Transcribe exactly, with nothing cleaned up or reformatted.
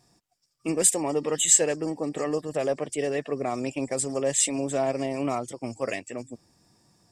In questo modo però ci sarebbe un controllo totale a partire dai programmi che in caso volessimo usarne un altro concorrente non funziona.